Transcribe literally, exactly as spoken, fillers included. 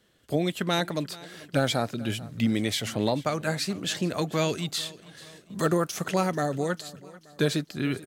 sprongetje maken, want daar zaten dus die ministers van Landbouw. Daar zit misschien ook wel iets waardoor het verklaarbaar wordt. Daar zit